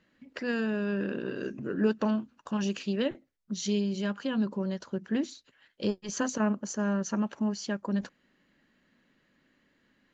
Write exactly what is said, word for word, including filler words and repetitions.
que le temps quand j'écrivais, j'ai j'ai appris à me connaître plus et ça ça ça ça m'apprend aussi à connaître